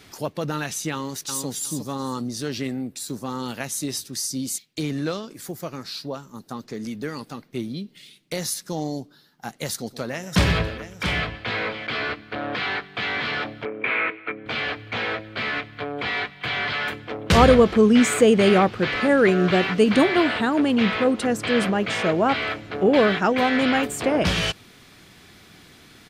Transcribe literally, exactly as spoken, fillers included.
ne croient pas dans la science, qui sont souvent misogynes, souvent racistes aussi. Et là, il faut faire un choix en tant que leader, en tant que pays. Est-ce qu'on euh, est-ce qu'on tolère? Ottawa police say they are preparing, but they don't know how many protesters might show up or how long they might stay.